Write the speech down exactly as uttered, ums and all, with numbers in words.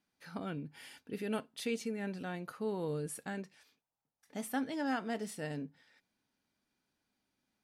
gone. But if you're not treating the underlying cause, and there's something about medicine